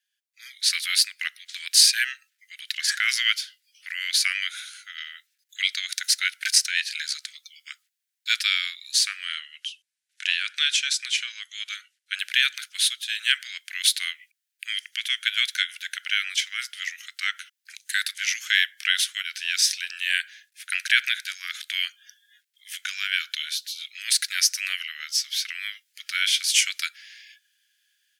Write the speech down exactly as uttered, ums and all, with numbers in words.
Ну, соответственно, про клуб двадцать семь будут рассказывать про самых э, культовых, так сказать, представителей из этого клуба. Это самая вот приятная часть начала года. А неприятных, по сути, не было, просто ну, вот поток идет, как в декабре началась движуха, так какая-то движуха и происходит, если не в конкретных делах, то в голове, то есть мозг не останавливается, все равно пытаюсь сейчас что-то